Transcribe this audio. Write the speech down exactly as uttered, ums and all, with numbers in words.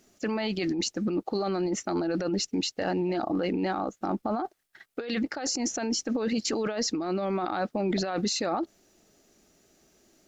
araştırmaya girdim, işte bunu kullanan insanlara danıştım, işte hani ne alayım ne alsam falan. Böyle birkaç insan işte böyle hiç uğraşma, normal iPhone güzel bir şey al.